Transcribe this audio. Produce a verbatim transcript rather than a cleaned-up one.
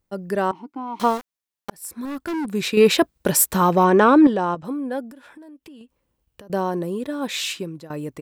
ग्राहकाः अस्माकं विशेषप्रस्तावानां लाभं न गृह्णन्ति तदा नैराश्यं जायते।